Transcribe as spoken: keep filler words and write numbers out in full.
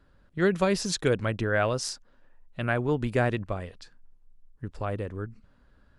"Your advice is good, my dear Alice, and I will be guided by it," replied Edward.